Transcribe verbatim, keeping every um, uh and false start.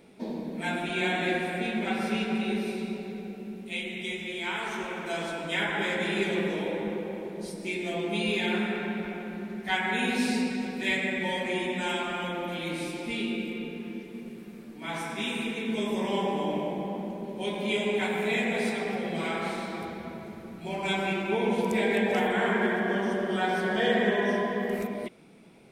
να διαλεχθεί μαζί της εγκαινιάζοντας μια περίοδο στην οποία κανείς δεν μπορεί να αποκλειστεί. Μας δείχνει το δρόμο ότι ο καθένας από εμάς, μοναδικός και ανεπανάληπτος, πλασμένος